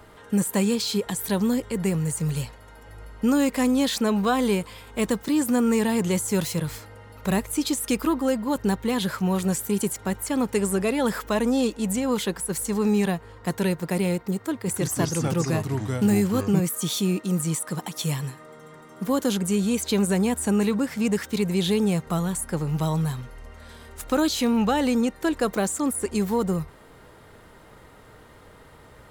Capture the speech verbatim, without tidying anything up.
Настоящий островной Эдем на Земле. Ну и, конечно, Бали — это признанный рай для серферов. Практически круглый год на пляжах можно встретить подтянутых загорелых парней и девушек со всего мира, которые покоряют не только сердца друг друга, друга, но и водную стихию Индийского океана. Вот уж где есть чем заняться на любых видах передвижения по ласковым волнам. Впрочем, Бали не только про солнце и воду.